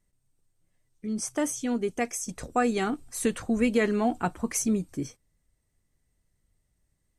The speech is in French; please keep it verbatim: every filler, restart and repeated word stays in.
Une station des taxis troyens se trouve également à proximité.